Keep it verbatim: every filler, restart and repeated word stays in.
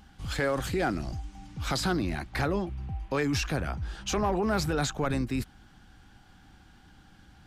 georgiano, hassania, caló o euskara. Son algunas de las cuarenta y